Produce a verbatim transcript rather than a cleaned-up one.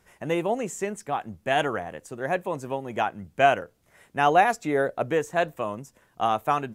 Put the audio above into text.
And they've only since gotten better at it, so their headphones have only gotten better. Now last year, Abyss Headphones, uh, founded